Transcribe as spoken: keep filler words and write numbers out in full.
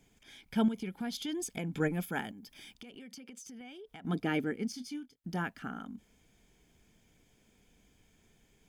Come with your questions and bring a friend. Get your tickets today at MacGyver Institute dot com.